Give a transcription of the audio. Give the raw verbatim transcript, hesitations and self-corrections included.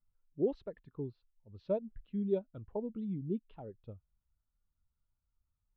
wore spectacles of a certain peculiar and probably unique character.